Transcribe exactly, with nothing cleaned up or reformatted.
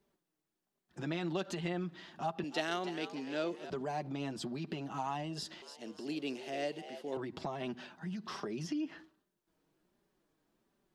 The man looked at him up and down, making note of the rag man's weeping eyes and bleeding head before replying, "Are you crazy?"